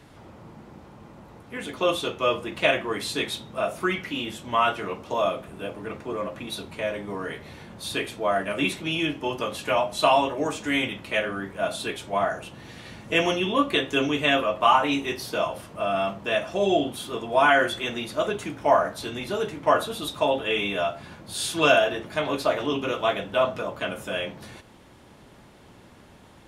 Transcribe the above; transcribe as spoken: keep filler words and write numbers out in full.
Here's a close-up of the Category six uh, three-piece modular plug that we're going to put on a piece of Category six wire. Now these can be used both on solid or stranded Category uh, six wires. And when you look at them, we have a body itself uh, that holds uh, the wires in these other two parts. And these other two parts, this is called a uh, sled. It kind of looks like a little bit of like a dumbbell kind of thing.